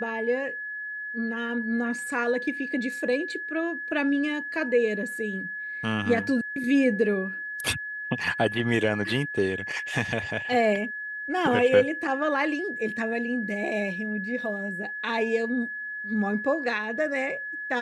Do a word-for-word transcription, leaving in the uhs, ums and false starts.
trabalha na, na sala que fica de frente para a minha cadeira, assim. E é Uhum. tudo de vidro. Admirando o dia inteiro. É. Não, aí ele tava lá, lin- ele tava lindérrimo de rosa. Aí eu, mó empolgada, né?